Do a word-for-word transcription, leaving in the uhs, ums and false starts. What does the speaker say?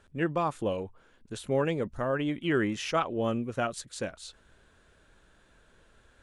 Near Buffalo, this morning a party of Eries shot one without success.